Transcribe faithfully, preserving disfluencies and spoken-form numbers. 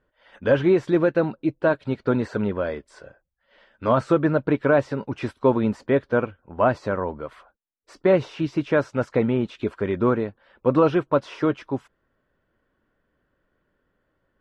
Даже если в этом и так никто не сомневается. Но особенно прекрасен участковый инспектор Вася Рогов, спящий сейчас на скамеечке в коридоре, подложив под щечку